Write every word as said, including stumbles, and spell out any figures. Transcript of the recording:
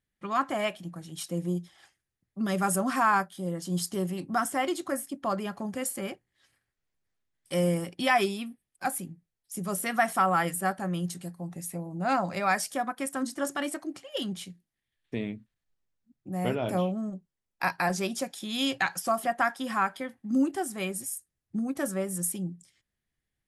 problema técnico, a gente teve uma invasão hacker, a gente teve uma série de coisas que podem acontecer. É, e aí, assim, se você vai falar exatamente o que aconteceu ou não, eu acho que é uma questão de transparência com o cliente, Sim, né? verdade. Então, a, a gente aqui a- sofre ataque hacker muitas vezes, muitas vezes, assim.